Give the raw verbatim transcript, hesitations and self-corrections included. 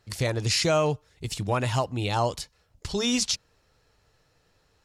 Big fan of the show. If you want to help me out, please